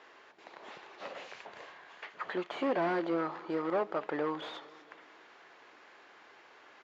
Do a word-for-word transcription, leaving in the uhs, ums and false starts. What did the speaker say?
Включи радио Европа плюс.